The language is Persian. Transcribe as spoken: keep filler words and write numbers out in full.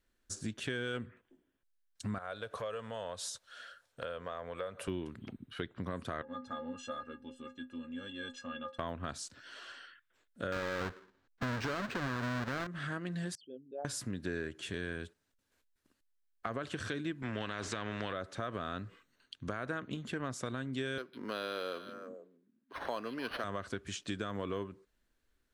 نزدیک محل کار ماست. معمولا تو فکر میکنم تقریبا تمام شهرهای بزرگ دنیا یه چاینا تاون هست. اونجا هم که میرم همین حس بهم دست میده که اول که خیلی منظم و مرتبن، بعدم این که مثلا یه خانومی چند وقت پیش دیدم، حالا